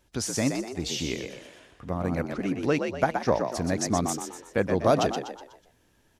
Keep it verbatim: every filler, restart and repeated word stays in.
percent this year, providing a pretty bleak backdrop to next month's federal budget.